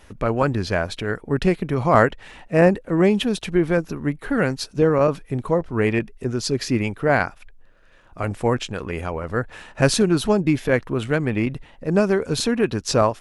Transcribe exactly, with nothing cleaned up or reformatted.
by one disaster were taken to heart, and arrangements to prevent the recurrence thereof incorporated in the succeeding craft. Unfortunately, however, as soon as one defect was remedied, another asserted itself,